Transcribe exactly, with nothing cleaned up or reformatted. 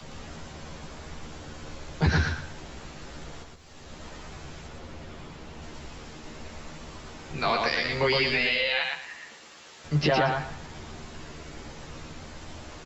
No tengo idea. Ya.